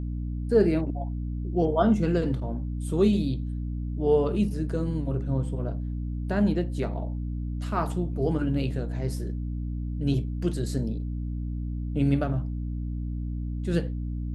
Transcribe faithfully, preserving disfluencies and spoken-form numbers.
这点我我完全认同，所以我一直跟我的朋友说了，当你的脚踏出国门的那一刻开始，你不只是你，你明白吗？就是